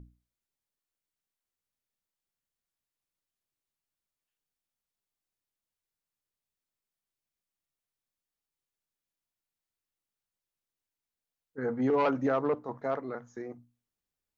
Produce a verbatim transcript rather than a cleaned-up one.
Eh, vio al diablo tocarla, sí.